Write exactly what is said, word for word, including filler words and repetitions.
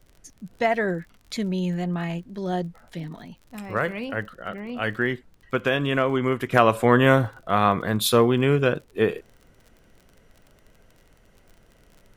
better to me than my blood family. I right. agree. I, I, agree. I agree. But then, you know, we moved to California, um, and so we knew that it,